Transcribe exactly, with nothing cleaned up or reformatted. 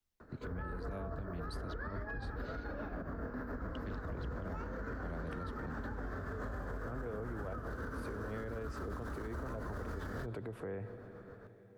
y que me hayas dado también estas pautas, el cual es para, para verlas pronto. No, Leo, igual, estoy muy agradecido contigo y con la conversación, siento que fue